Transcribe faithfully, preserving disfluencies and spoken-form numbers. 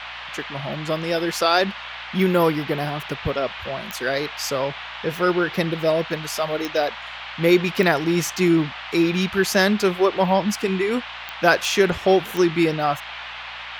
Patrick Mahomes on the other side, you know you're going to have to put up points, right? So if Herbert can develop into somebody that maybe can at least do eighty percent of what Mahomes can do, that should hopefully be enough.